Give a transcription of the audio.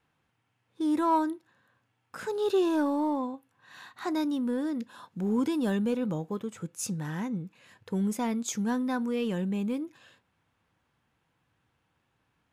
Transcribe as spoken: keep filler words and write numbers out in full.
이런, 큰일이에요. 하나님은 모든 열매를 먹어도 좋지만 동산 중앙나무의 열매는